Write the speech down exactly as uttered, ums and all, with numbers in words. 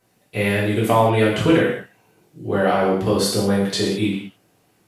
And you can follow me on Twitter, where I will post a link to each